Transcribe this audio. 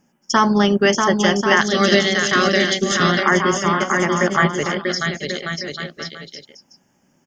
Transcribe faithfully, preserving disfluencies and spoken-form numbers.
Some languages, such as Northern and Southern Sichuan, are distinct separate languages.